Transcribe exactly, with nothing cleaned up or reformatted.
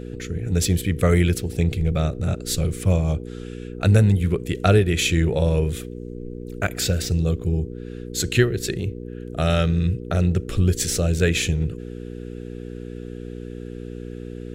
And there seems to be very little thinking about that so far. And then you've got the added issue of access and local security, um, and the politicization